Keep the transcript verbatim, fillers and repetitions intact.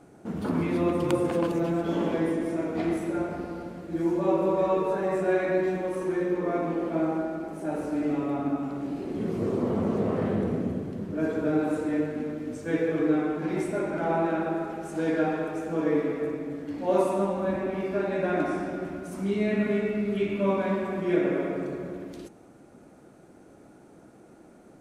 Miłość Gospoda naszego Jezusa Chrysta, любов Бога Отца и заедничество Светова Духа sa svima vama. Braćo, danas je svetog nam Hrista, kralja svega stvorenja. Osnovno je pitanje danas: smijem li ikome vjerovati?